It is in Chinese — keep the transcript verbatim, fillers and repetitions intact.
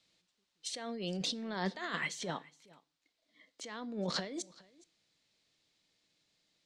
湘云听了大笑，贾母很